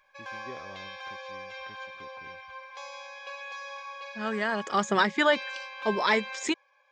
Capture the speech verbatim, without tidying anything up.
You can get around pretty pretty quickly. Oh, yeah, that's awesome. I feel like, oh, I've seen